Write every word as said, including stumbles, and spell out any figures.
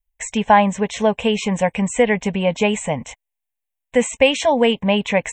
defines which locations are considered to be adjacent. The spatial weight matrix